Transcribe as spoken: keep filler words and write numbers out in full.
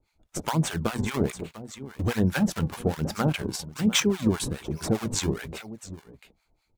Sponsored by Zurich. When investment performance matters, make sure your savings are with Zurich.